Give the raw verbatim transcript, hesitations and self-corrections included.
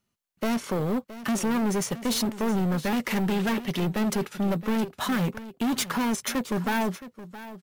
Therefore, as long as a sufficient volume of air can be rapidly vented from the brake pipe, each car's triple valve